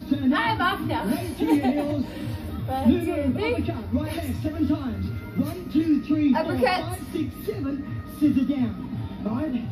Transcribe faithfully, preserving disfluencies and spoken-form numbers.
Nej, vakna. One, two, three. Right there, seven times. One, two, three, four, five, six, seven. Scissor down. Right.